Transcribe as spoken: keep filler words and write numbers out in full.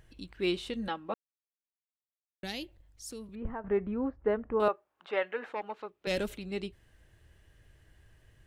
equation number, right? So we have reduced them to a general form of a pair of linear equations.